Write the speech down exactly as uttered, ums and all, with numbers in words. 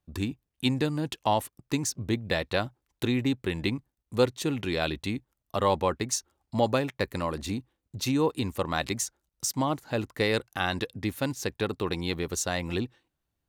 the internet of things big data, three D printing, virtual reality, robotics, mobile technology, Jio informatics, smart health care and defence sector തുടങ്ങിയ വ്യവസായങ്ങളിൽ